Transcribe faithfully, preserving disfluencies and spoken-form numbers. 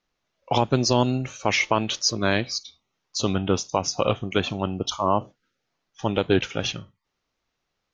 Robinson verschwand zunächst, zumindest was Veröffentlichungen betraf, von der Bildfläche.